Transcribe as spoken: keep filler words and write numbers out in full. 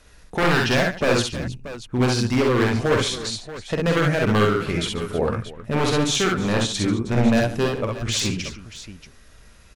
Coroner Jack Busby, who was a dealer in horses, had never had a murder case before and was uncertain as to the method of procedure.